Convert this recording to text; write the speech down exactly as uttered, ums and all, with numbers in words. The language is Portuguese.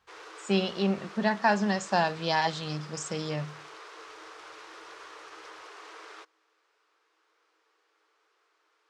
Sim, e por acaso nessa viagem aí que você ia